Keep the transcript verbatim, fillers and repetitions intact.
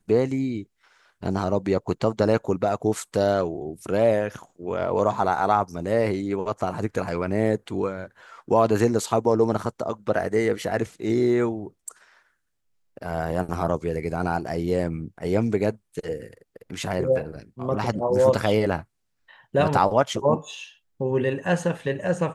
بالي. يا نهار ابيض، كنت افضل اكل بقى كفته وفراخ و- واروح على العب ملاهي واطلع على حديقه الحيوانات و... واقعد ازل اصحابي اقول لهم انا خدت اكبر عيديه مش عارف ايه و... آه يا نهار ابيض يا جدعان على الايام، ايام بجد. آه، مش عارف هي ده- ما الواحد مش تتعوضش. متخيلها. لا، ما ما تعوضش. تتعوضش، وللأسف للأسف